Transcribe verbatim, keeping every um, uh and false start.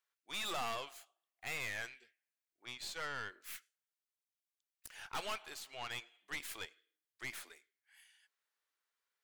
we love, and we serve. I want this morning, briefly, briefly,